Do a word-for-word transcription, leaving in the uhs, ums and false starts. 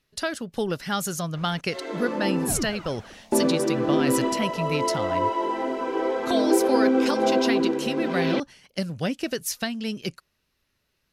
The total pool of houses on the market remains stable, suggesting buyers are taking their time. Calls for a culture change at KiwiRail in wake of its failing